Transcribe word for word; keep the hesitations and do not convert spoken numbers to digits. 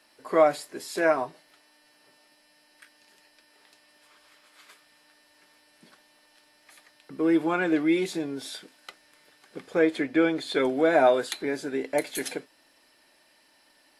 across the cell. I believe one of the reasons the plates are doing so well is because of the extra capacity